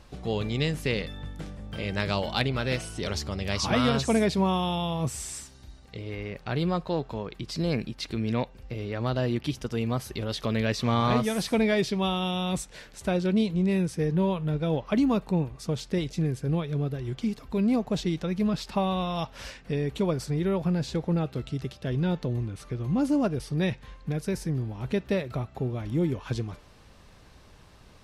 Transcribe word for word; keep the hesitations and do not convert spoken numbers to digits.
高校にねん生、えー、長尾有馬です。よろしくお願いします。はい、よろしくお願いします。えー、有馬高校いちねんいち組の、えー、山田幸人と言います。よろしくお願いします。はい、よろしくお願いします。スタジオににねん生の長尾有馬くん、そしていちねん生の山田幸人くんにお越しいただきました。えー、今日はですね、いろいろお話をこの後聞いていきたいなと思うんですけど、まずはですね、夏休みも明けて学校がいよいよ始まって